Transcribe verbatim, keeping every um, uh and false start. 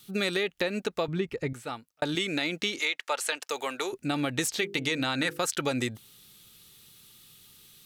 ಮೇಲೆ tenth public exam ಅಲ್ಲಿ ninety eight percent ತಗೊಂಡು ನಮ್ಮ ಡಿಸ್ಟ್ರಿಕ್ಟ್ಗೆ ನಾನೇ ಫಸ್ಟ್ ಬಂದಿದ್ದೆ.